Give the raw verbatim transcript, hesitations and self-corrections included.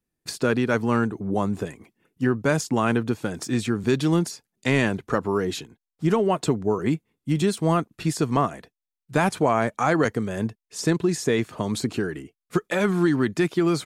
studied, I've learned one thing. Your best line of defense is your vigilance and preparation. You don't want to worry. You just want peace of mind. That's why I recommend SimpliSafe Home Security. For every ridiculous